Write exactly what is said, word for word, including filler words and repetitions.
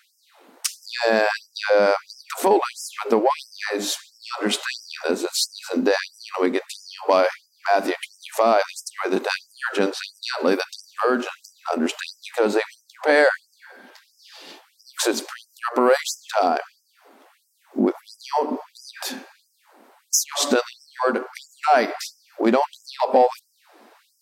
And uh, the fullness, but the wise understand, as it says in Daniel, you know, we get to know by Matthew twenty-five, it's where the ten virgins, evidently the ten virgins understand because they were prepared. Because it's preparation time. We don't trust in the Lord night. We don't develop all